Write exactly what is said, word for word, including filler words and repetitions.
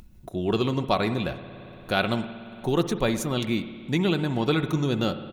കൂടുതലൊന്നും പറയുന്നില്ല, കാരണം കുറച്ച് പൈസ നൽകി നിങ്ങൾ എന്നെ മുതലെടുക്കുന്നുവെന്ന്